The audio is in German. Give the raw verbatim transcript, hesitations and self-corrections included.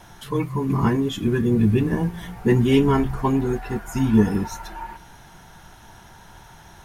Vollkommen einig über den Gewinner, wenn jemand ConvertKit-Sieger ist.